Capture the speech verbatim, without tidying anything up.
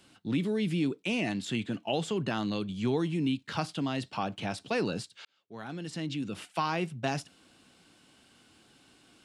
leave a review, and so you can also download your unique customized podcast playlist where I'm going to send you the five best